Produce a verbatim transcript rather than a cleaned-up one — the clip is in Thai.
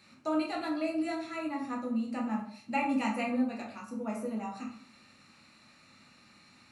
ตรงนี้กำลังเร่งเรื่องให้นะคะตรงนี้กำลังได้มีการแจ้งเรื่องไปกับทางซูเปอร์ไวเซอร์แล้วค่ะ